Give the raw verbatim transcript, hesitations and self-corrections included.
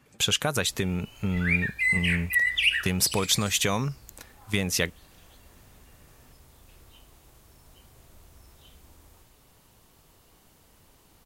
przeszkadzać tym, mm, mm, tym społecznościom, więc jak